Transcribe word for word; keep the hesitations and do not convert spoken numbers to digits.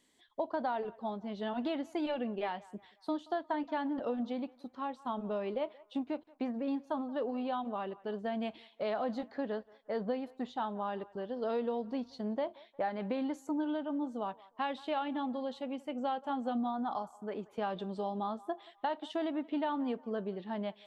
O kadarlık kontenjan ama gerisi yarın gelsin. Sonuçta sen kendini öncelik tutarsan böyle, çünkü biz bir insanız ve uyuyan varlıklarız. Hani e, acıkırız, e, zayıf düşen varlıklarız. Öyle olduğu için de yani belli sınırlarımız var. Her şeye aynı anda ulaşabilsek zaten zamana aslında ihtiyacımız olmazdı. Belki şöyle bir plan yapılabilir. Hani